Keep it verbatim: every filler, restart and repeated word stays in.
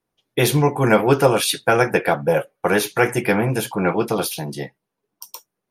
És molt conegut a l'arxipèlag de Cap Verd, però és pràcticament desconegut a l'estranger.